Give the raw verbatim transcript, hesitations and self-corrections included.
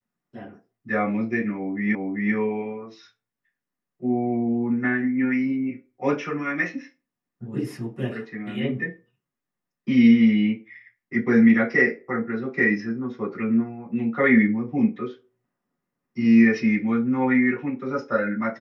claro. Llevamos de novios un año y ocho, nueve meses Uy, súper bien. aproximadamente. Y, y pues mira que, por ejemplo, eso que dices, nosotros no, nunca vivimos juntos y decidimos no vivir juntos hasta el matrimonio.